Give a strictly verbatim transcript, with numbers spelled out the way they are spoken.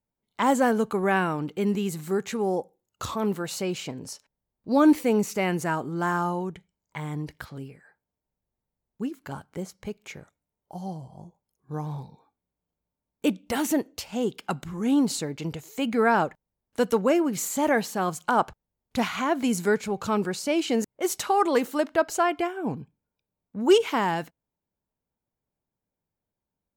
As I look around in these virtual conversations, one thing stands out loud and clear. We've got this picture all wrong. It doesn't take a brain surgeon to figure out that the way we've set ourselves up to have these virtual conversations is totally flipped upside down. We have